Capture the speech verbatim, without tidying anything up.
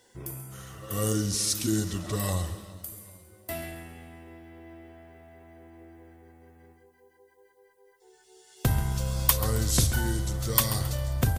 I ain't scared to die. I ain't scared to die.